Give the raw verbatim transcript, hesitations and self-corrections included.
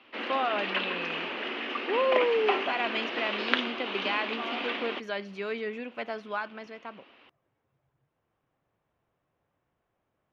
Uh, parabéns pra mim, muito obrigada. E fica com o episódio de hoje. Eu juro que vai estar zoado, mas vai estar bom.